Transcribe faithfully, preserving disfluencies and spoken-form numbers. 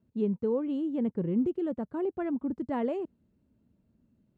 என் தோழி எனக்கு ரெண்டு கிலோ தக்காளி பழம் குடுத்துட்டாளே.